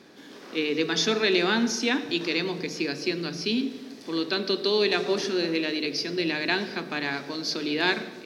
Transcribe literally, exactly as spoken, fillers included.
eh, de mayor relevancia y queremos que siga siendo así. Por lo tanto, todo el apoyo desde la dirección de la granja para consolidar